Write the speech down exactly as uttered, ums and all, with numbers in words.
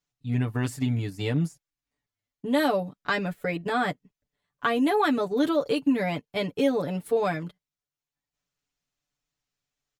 university museums? No, I'm afraid not. I know I'm a little ignorant and ill-informed.